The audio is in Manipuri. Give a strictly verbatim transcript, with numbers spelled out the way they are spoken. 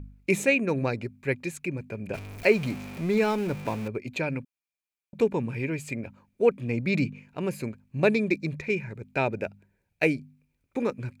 ꯏꯁꯩ-ꯅꯣꯡꯃꯥꯏꯒꯤ ꯄ꯭ꯔꯦꯛꯇꯤꯁꯀꯤ ꯃꯇꯝꯗ ꯑꯩꯒꯤ ꯃꯤꯌꯥꯝꯅ ꯄꯥꯝꯅꯕ ꯏꯆꯥꯅꯨꯄꯥ ꯑꯇꯣꯞꯄ ꯃꯍꯩꯔꯣꯏꯁꯤꯡꯅ ꯑꯣꯠ-ꯅꯩꯕꯤꯔꯤ ꯑꯃꯁꯨꯡ ꯃꯅꯤꯡꯗ ꯏꯟꯊꯩ ꯍꯥꯏꯕ ꯇꯥꯕꯗ ꯑꯩ ꯄꯨꯡꯉꯛ-ꯉꯛꯈꯤ꯫